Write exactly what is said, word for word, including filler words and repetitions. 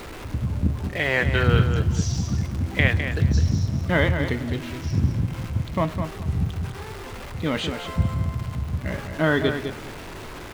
And, uh, this. And this. Alright, I'm taking pictures. Come on, come on. You want to shoot? Alright, alright, good. All right, good.